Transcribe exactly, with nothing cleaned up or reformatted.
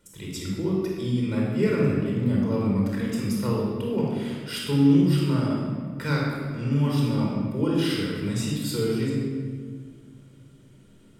Третий год, и, наверное, для меня главным открытием стало то, что нужно как можно больше вносить в свою жизнь